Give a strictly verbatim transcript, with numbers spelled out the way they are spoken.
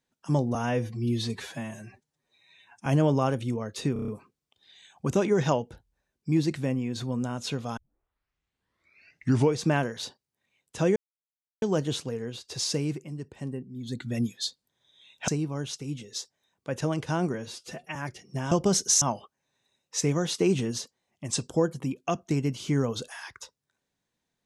I'm a live music fan. I know a lot of you are too. Without your help, music venues will not survive. Your voice matters. Tell your legislators to save independent music venues. Save our stages by telling Congress to act now. Help us now. Save our stages and support the Updated Heroes Act.